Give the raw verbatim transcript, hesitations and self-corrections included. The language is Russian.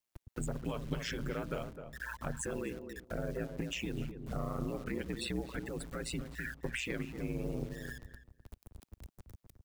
зарплат в больших городах, а целый э, ряд причин. А, но прежде всего хотел спросить вообще, э,